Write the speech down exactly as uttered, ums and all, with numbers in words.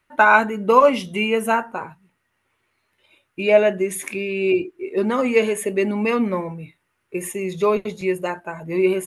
tarde, dois dias à tarde. E ela disse que eu não ia receber no meu nome esses dois dias da tarde. Eu ia